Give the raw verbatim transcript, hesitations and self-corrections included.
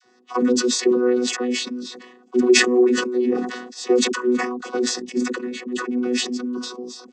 Hundreds of similar illustrations, with which are all we familiar, serve to prove how close and is the connection between emotions and muscles.